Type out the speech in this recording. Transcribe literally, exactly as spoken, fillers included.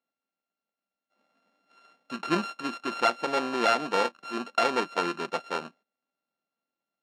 Die künstlich geschaffenen Mäander sind eine Folge davon.